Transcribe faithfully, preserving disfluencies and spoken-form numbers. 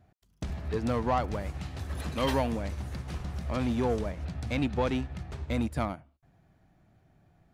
There's no right way, no wrong way, only your way. Anybody, anytime.